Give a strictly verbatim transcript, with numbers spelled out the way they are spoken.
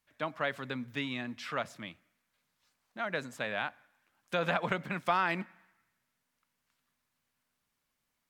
Don't pray for them, the end, trust me. No, it doesn't say that, though that would have been fine.